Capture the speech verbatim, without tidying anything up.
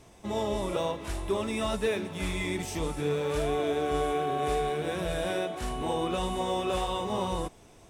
مولا دنیا دلگیر شده، مولا مولا مولا